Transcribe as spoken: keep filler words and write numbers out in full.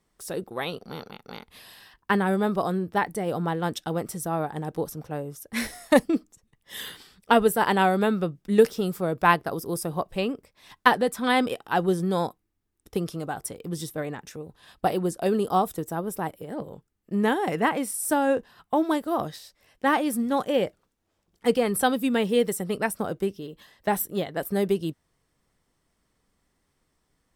so great. And I remember on that day on my lunch, I went to Zara and I bought some clothes. And I was like, and I remember looking for a bag that was also hot pink. At the time, I was not thinking about it. It was just very natural. But it was only afterwards I was like, ew, no, that is so, oh my gosh, that is not it. Again, some of you may hear this and think that's not a biggie. That's, yeah, that's no biggie.